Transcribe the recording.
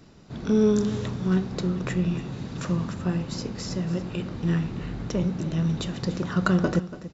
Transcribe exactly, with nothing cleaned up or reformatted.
Mm, one, two, three, four, five, six, seven, eight, nine, ten, eleven, twelve, thirteen. How come I got thirteen?